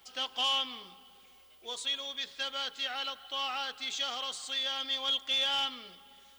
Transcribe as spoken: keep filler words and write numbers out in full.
استقام. وصلوا بالثبات على الطاعات شهر الصيام والقيام،